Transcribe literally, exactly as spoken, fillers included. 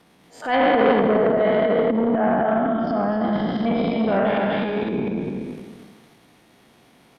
Drei Viertel der Behinderten sollen nicht in Deutschland leben.